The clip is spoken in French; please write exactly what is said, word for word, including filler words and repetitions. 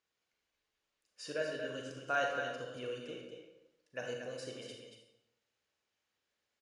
Cela ne devrait-il pas être notre priorité ? La réponse est bien sûr.